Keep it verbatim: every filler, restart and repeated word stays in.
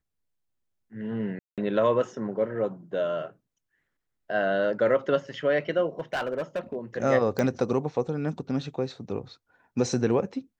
امم يعني اللي هو بس مجرد آه جربت بس شوية كده وخفت على دراستك وقمت رجعت اه، كانت تاني. تجربة فترة ان انا كنت ماشي كويس في الدراسة. بس دلوقتي